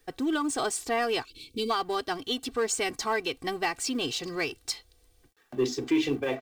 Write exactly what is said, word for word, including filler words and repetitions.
Patulong sa Australia na maabot ang eighty percent target ng vaccination rate. There's sufficient vaccine